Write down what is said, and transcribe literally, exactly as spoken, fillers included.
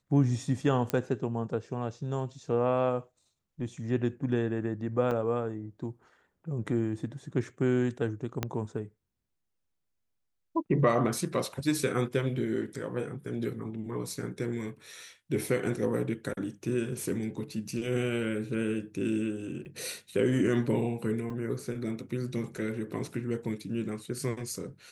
pour justifier en fait cette augmentation-là. Sinon, tu seras le sujet de tous les, les- les débats là-bas et tout. Donc, euh, c'est tout ce que je peux t'ajouter comme conseil. Ok, bah, merci parce que tu sais, c'est un thème de travail, un thème de rendement, c'est un thème de faire un travail de qualité. C'est mon quotidien. J'ai été, j'ai eu un bon renommé au sein de l'entreprise, donc euh, je pense que je vais continuer dans ce sens.